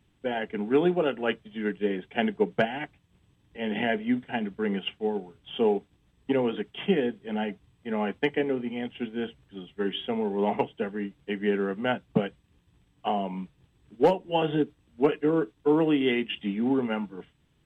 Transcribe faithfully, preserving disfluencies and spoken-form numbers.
back, and really what I'd like to do today is kind of go back and have you kind of bring us forward. So, you know, as a kid, and I, you know, I think I know the answer to this because it's very similar with almost every aviator I've met, but um, what was it, what early age do you remember